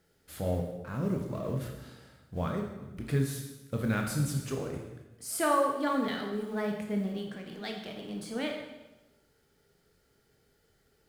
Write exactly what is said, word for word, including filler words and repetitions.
fall out of love. Why? Because of an absence of joy. So, y'all know we like the nitty-gritty, like getting into it.